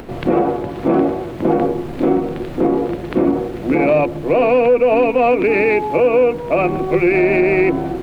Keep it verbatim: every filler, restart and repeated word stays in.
We are proud of our little country.